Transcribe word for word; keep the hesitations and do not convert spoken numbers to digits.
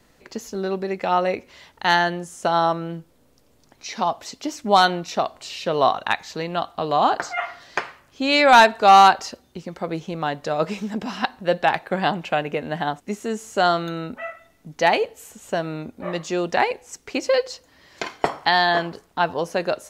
just a little bit of garlic, and some chopped, just one chopped shallot, actually, not a lot. Here I've got, you can probably hear my dog in the, the background trying to get in the house. This is some dates, some medjool dates, pitted. And I've also got